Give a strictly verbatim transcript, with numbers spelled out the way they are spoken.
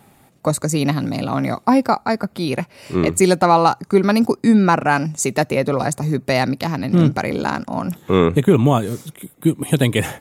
koska siinähän meillä on jo aika, aika kiire. Mm. Että sillä tavalla kyllä mä niinku ymmärrän sitä tietynlaista hypeä, mikä hänen mm. ympärillään on. Mm. Ja kyllä mua jotenkin